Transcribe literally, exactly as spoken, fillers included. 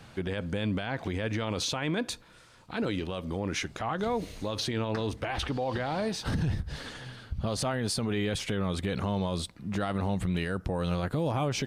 Good to have Ben back. We had you on assignment. I know you love going to Chicago. Love seeing all those basketball guys. I was talking to somebody yesterday when I was getting home. I was driving home from the airport, and they're like, oh, how is Chicago?